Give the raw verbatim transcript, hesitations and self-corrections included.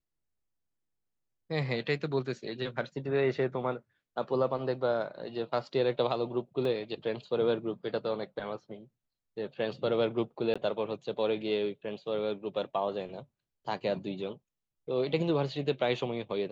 হ্যাঁ হ্যাঁ, এটাই তো বলতেছি, এই যে ভার্সিটিতে এসে তোমার আহ, পোলাপান দেখবা, এই যে ফার্স্ট ইয়ার একটা ভালো গ্রুপ খুলে, যে ফ্রেন্ডস ফরএভার গ্রুপ, এটা তো অনেক ফেমাস নেই, যে ফ্রেন্ডস ফরএভার গ্রুপ খুলে তারপর হচ্ছে পরে গিয়ে ওই ফ্রেন্ডস ফরএভার গ্রুপ আর পাওয়া যায় না, থাকে আর দুইজন। তো এটা কিন্তু ভার্সিটিতে প্রায় সময় হয়ে